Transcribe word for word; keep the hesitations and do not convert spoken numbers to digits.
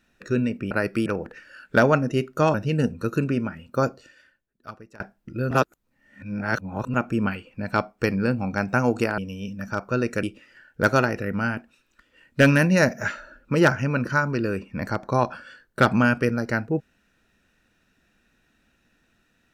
ขึ้นในปีรายปีโดดแล้ววันอาทิตย์ก็วันที่หนึ่งก็ขึ้นปีใหม่ก็เอาไปจัดเรื่องนะของสำหรับปีใหม่นะครับเป็นเรื่องของการตั้ง โอ เค อาร์ นี้นะครับก็เลยกระดิแล้วก็รายไตรมาสดังนั้นเนี่ยไม่อยากให้มันข้ามไปเลยนะครับก็กลับมาเป็นรายการผู้